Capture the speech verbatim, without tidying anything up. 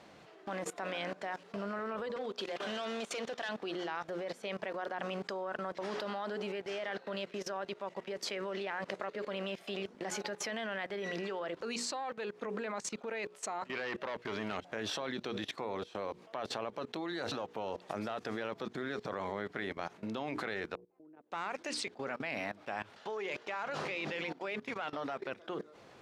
onestamente non, non lo vedo utile, non mi sento tranquilla a dover sempre guardarmi intorno. Ho avuto modo di vedere alcuni episodi poco piacevoli anche proprio con i miei figli, la situazione non è delle migliori. Risolve il problema sicurezza? Direi proprio di no, è il solito discorso, passa la pattuglia, dopo andate via la pattuglia e tornano come prima, non credo. Una parte sicuramente, poi è chiaro che i delinquenti vanno dappertutto.